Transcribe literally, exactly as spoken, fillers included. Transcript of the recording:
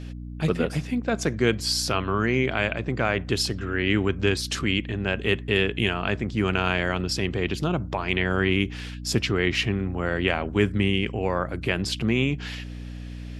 I, But th- I that's think that's a good summary. I, I think I disagree with this tweet in that it, it, you know, I think you and I are on the same page. It's not a binary situation where, yeah, with me or against me.